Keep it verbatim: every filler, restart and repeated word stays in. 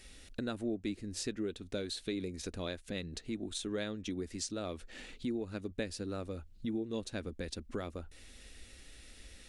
Another will be considerate of those feelings that I offend. He will surround you with his love. You will have a better lover. You will not have a better brother.